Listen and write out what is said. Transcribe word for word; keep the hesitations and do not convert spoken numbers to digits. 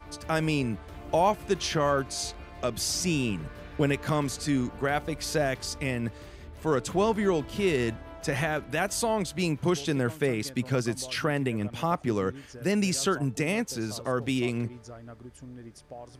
I mean, off the charts obscene when it comes to graphic sex, and for a twelve-year-old kid to have that song's being pushed in their face because it's trending and popular, then these certain dances are being